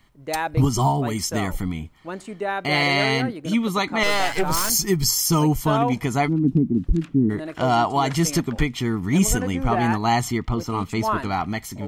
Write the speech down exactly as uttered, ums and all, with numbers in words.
dabbing was always like there so. for me. Once you dab that and area, he was like, man, it was it was so like funny so. because I remember taking a picture. Uh, well, I just took a picture recently, probably in the last year, posted on Facebook one. about Mexican